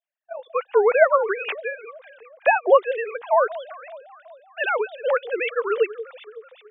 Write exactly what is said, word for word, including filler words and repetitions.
But for whatever reason, that wasn't in the cards. And I was forced to make a really